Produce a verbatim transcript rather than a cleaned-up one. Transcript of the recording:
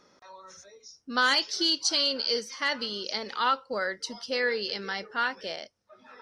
My keychain is heavy and awkward to carry in my pocket.